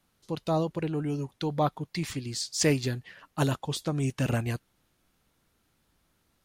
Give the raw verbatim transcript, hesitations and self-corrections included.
transportado por el oleoducto Baku-Tiflis-Ceyhan a la costa mediterránea.